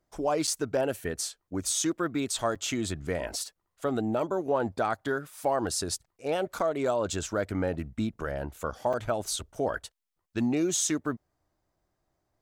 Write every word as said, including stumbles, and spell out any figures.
twice the benefits with SuperBeets Heart Chews Advanced. From the number one doctor, pharmacist, and cardiologist recommended beet brand for heart health support, the new Super